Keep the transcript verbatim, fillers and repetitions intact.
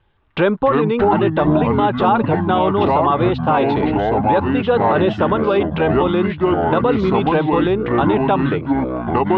ટ્રેમ્પોલિનિંગ અને ટમ્બલિંગમાં ચાર ઘટનાઓનો સમાવેશ થાય છે: વ્યક્તિગત અને સમન્વયિત ટ્રેમ્પોલિન, ડબલ મિની ટ્રેમ્પોલિન અને ટમ્બલિંગ.